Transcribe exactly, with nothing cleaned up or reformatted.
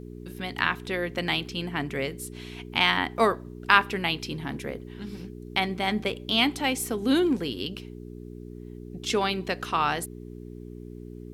movement after the nineteen hundreds, and or after nineteen hundred. Mm-hmm. And then the Anti-Saloon League joined the cause.